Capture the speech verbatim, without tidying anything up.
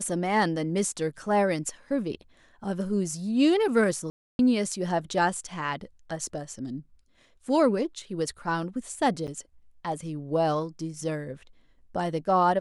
a man than Mister Clarence Hervey, of whose universal genius you have just had a specimen, for which he was crowned with sedges, as he well deserved, by the god of